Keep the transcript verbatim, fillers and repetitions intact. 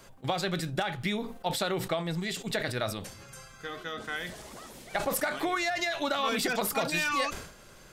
Uważaj, będzie Doug bił obszarówką, więc musisz uciekać od razu. Okej, okej, okej. Ja podskakuję, nie udało no mi się podskoczyć. Nie.